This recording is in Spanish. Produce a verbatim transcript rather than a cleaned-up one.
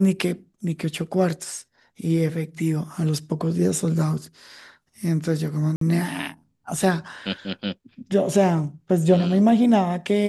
ni que, ni que ocho cuartos. Y efectivo, a los pocos días soldados. Entonces yo como, nah. O sea, yo, o sea, pues yo no me imaginaba que